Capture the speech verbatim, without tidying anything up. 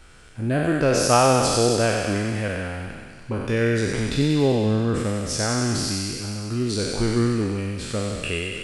Never does silence hold that green headland, but there is a continual murmur from the sounding sea and the leaves that quiver in the winds from the cave.